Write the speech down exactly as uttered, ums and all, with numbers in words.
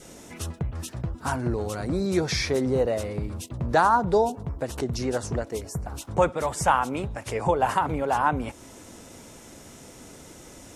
Allora, io sceglierei Dado perché gira sulla testa, poi però Sami perché o la ami o la ami.